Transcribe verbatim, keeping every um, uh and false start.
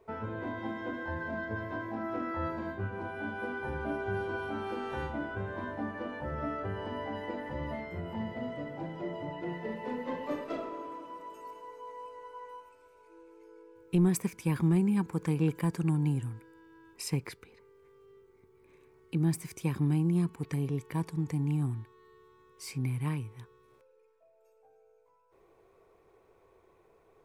Είμαστε φτιαγμένοι από τα υλικά των ονείρων. Σέξπιρ. Είμαστε φτιαγμένοι από τα υλικά των ταινιών. Συνεράιδα.